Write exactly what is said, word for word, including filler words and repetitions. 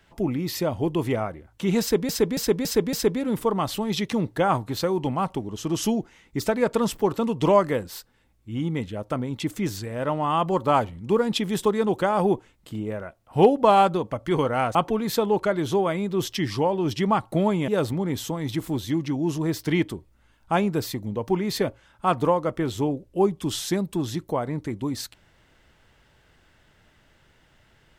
Polícia Rodoviária, que recebe, recebe, recebe, recebe, receberam informações de que um carro que saiu do Mato Grosso do Sul estaria transportando drogas e imediatamente fizeram a abordagem. Durante vistoria no carro, que era roubado, para piorar, a polícia localizou ainda os tijolos de maconha e as munições de fuzil de uso restrito. Ainda segundo a polícia, a droga pesou oitocentos e quarenta e dois quilos.